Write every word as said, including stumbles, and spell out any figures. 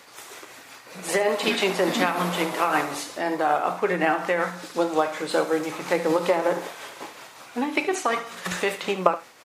Zen Teachings in Challenging Times, and uh, I'll put it out there when the lecture's over, and you can take a look at it. And I think it's like fifteen bucks.